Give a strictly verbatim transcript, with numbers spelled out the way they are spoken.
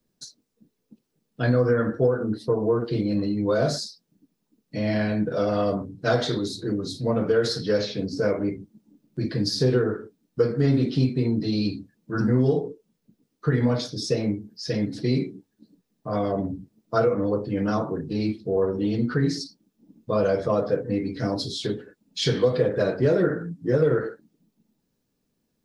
I know they're important for working in the U S And um, actually, it was it was one of their suggestions that we we consider, but maybe keeping the renewal pretty much the same same fee. Um, I don't know what the amount would be for the increase, but I thought that maybe council should should look at that. The other the other